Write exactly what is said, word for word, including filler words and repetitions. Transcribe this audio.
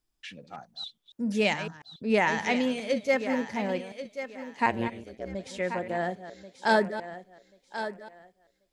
at times. Yeah, yeah. I mean, it definitely kind of like having like a mixture of like a, a, a